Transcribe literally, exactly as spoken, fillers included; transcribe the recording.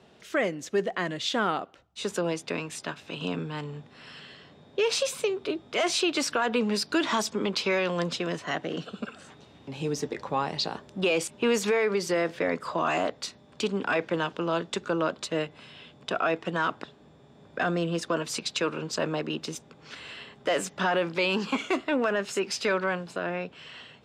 Friends with Anna Sharp. She was always doing stuff for him, and yeah, she seemed, as she described him, was good husband material when she was happy. And he was a bit quieter. Yes, he was very reserved, very quiet. Didn't open up a lot. It took a lot to to open up. I mean, he's one of six children, so maybe just that's part of being one of six children. So,